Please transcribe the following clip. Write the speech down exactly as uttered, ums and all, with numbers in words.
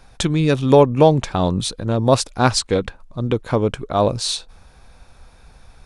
to me at Lord Longtown's, and I must ask it under cover to Alice.